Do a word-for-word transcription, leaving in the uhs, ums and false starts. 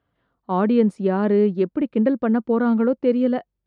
Audience யாரு எப்படி கிண்டல் பண்ண போறாங்களோ தெரியல.